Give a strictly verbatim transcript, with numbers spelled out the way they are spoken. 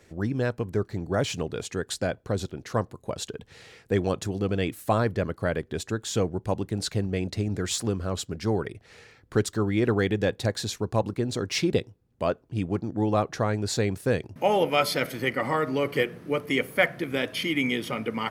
remap of their congressional districts that President Trump requested. They want to eliminate five Democratic districts so Republicans can maintain their slim House majority. Pritzker reiterated that Texas Republicans are cheating, but he wouldn't rule out trying the same thing. All of us have to take a hard look at what the effect of that cheating is on democracy.